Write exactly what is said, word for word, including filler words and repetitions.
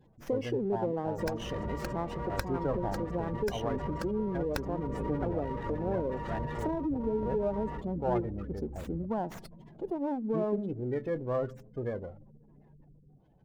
Social liberalization is part of the Crown Prince's ambition to wean the economy away from oil. Saudi Arabia has plenty of critics in the West, but the whole world... related words together.